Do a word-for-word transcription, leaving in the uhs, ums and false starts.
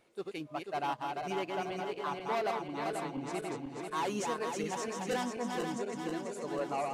Esto que impactará directamente a toda la comunidad del municipio. Ahí se recibe ese gran compromiso que tiene nuestro gobernador.